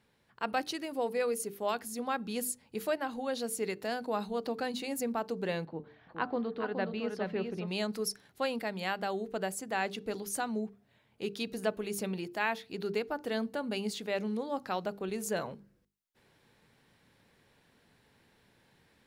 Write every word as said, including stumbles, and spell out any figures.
A batida envolveu esse Fox e uma Bis e foi na rua Jaciretã com a rua Tocantins, em Pato Branco. A condutora, a condutora da Bis sofreu ferimentos, foi encaminhada à U P A da cidade pelo SAMU. Equipes da Polícia Militar e do DEPATRAN também estiveram no local da colisão.